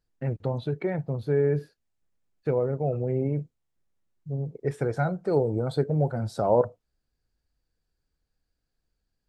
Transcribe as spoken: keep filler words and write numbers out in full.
Entonces, ¿qué? Entonces se vuelve como muy mm, estresante o yo no sé, como cansador.